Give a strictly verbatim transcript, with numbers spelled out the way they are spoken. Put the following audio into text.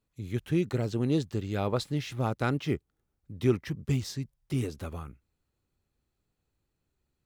یُتھُے گرٛزوٕنِس دٔریاوس نِش واتان چھِ ، دِل چھُ بییہ سۭتۍ تیز دوان ۔